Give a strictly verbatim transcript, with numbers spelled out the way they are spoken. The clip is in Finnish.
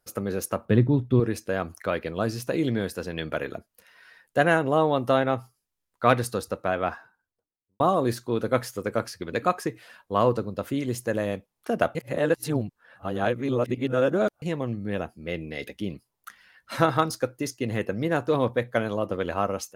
Harrastamisesta, pelikulttuurista ja kaikenlaisista ilmiöistä sen ympärillä. Tänään lauantaina kahdestoista päivä maaliskuuta kaksituhattakaksikymmentäkaksi lautakunta fiilistelee tätä Helsium ajaivilla digitaalilla hieman vielä menneitäkin. Hanskat tiskin heitän minä, Tuomo Pekkanen, lautapeliharrastaja